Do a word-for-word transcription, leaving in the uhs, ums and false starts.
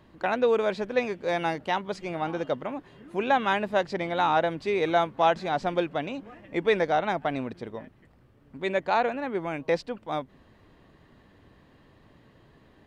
கடந்த ஒரு வருஷத்தில் இங்கே நாங்கள் கேம்பஸ்க்கு இங்கே வந்ததுக்கப்புறம் ஃபுல்லாக மேனுஃபேக்சரிங்கெல்லாம் ஆரம்பித்து எல்லா பார்ட்ஸையும் அசம்பிள் பண்ணி இப்போ இந்த காரை நாங்கள் பண்ணி முடிச்சிருக்கோம். இப்போ இந்த கார் வந்து நம்ம இப்போ டெஸ்ட்டு